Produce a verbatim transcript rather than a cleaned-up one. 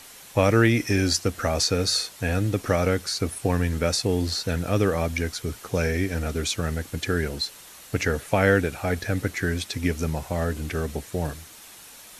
Pottery is the process and the products of forming vessels and other objects with clay and other ceramic materials, which are fired at high temperatures to give them a hard and durable form.